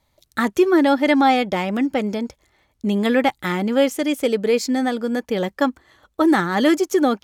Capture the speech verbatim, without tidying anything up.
അതിമനോഹരമായ diamond pendant നിങ്ങളുടെ anniversary സെലിബ്രേഷന് നൽകുന്ന തിളക്കം ഒന്ന് ആലോചിച്ചു നോക്കിക്കേ.